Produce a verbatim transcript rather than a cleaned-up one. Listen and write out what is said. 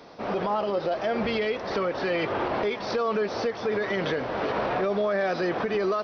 The model is a M V eight, so it's a eight cylinder, six liter engine. Ilmor has a pretty illustrious